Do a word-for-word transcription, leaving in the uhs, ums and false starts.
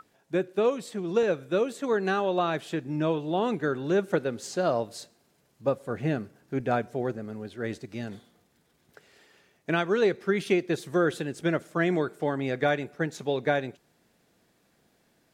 that those who live, those who are now alive, should no longer live for themselves, but for Him who died for them and was raised again. And I really appreciate this verse, and it's been a framework for me, a guiding principle, a guiding